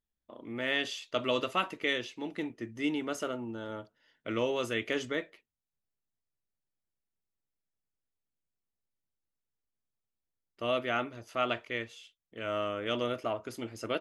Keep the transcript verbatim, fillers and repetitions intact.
ماشي. طب لو دفعت كاش ممكن تديني مثلا آه، اللي هو زي كاش باك؟ طب يا عم هدفع لك كاش، يا يلا نطلع على قسم الحسابات.